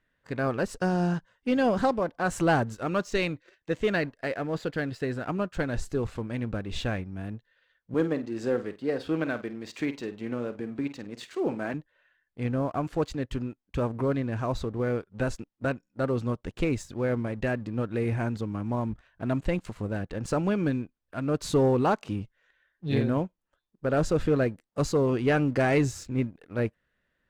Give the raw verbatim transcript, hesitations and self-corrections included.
Okay, now let's uh you know, how about us lads? I'm not saying the thing I, I I'm also trying to say is that I'm not trying to steal from anybody's shine, man. Women deserve it. Yes, women have been mistreated, you know, they've been beaten. It's true, man. You know, I'm fortunate to n- to have grown in a household where that's n- that that was not the case, where my dad did not lay hands on my mom, and I'm thankful for that. And some women are not so lucky, you Yeah. know. But I also feel like also young guys need like